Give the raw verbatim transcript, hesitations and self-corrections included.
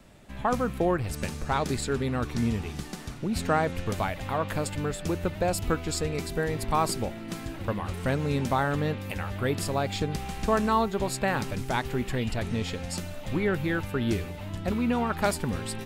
Harvard Ford has been proudly serving our community. We strive to provide our customers with the best purchasing experience possible. From our friendly environment and our great selection to our knowledgeable staff and factory-trained technicians, we are here for you, and we know our customers